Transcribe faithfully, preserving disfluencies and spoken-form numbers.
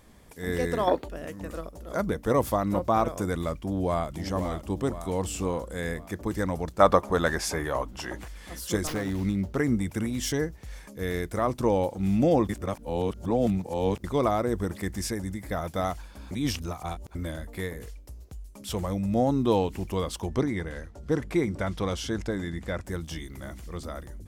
Anche eh, troppe, anche troppe, troppe. Vabbè, però fanno troppe parte troppe. della tua, diciamo, wow, del tuo percorso wow. eh, che poi ti hanno portato a quella che sei oggi. Cioè sei un'imprenditrice, eh, tra l'altro molto particolare, perché ti sei dedicata a Island, che insomma è un mondo tutto da scoprire. Perché intanto la scelta di dedicarti al gin, Rosario?